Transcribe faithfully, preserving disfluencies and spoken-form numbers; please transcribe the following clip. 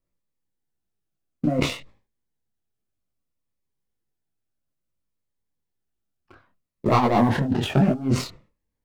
ماشي. لا لا، ما فهمتش، فاهم.